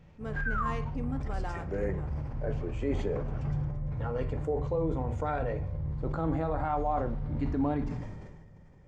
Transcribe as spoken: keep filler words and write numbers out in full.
That's what she said. Now they can foreclose on Friday, so come hell or high water, get the money to me.